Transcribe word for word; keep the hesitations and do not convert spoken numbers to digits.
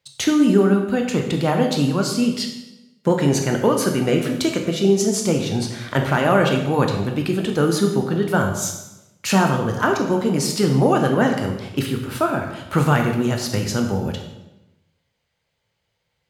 two euro per trip to guarantee your seat. Bookings can also be made from ticket machines in stations, and priority boarding will be given to those who book in advance. Travel without a booking is still more than welcome if you prefer, provided we have space on board.